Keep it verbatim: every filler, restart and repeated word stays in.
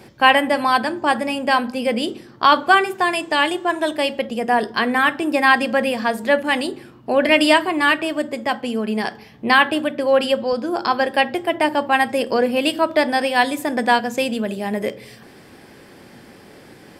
கடந்த மாதம் பதினைந்தாம் திகதி ஆப்கானிஸ்தானை தாலிபான்கள் கைப்பற்றியதால் அந்நாட்டின் ஜனாதிபதி அஷ்ரப் கனி உடனடியாக நாட்டை விட்டு தப்பியோடினார். நாட்டை விட்டு ஓடிய போது அவர் கட்டுக்கட்டாக பணத்தை ஒரு ஹெலிகாப்டர் நிறைய அள்ளி சென்றதாக செய்தி வெளியானது.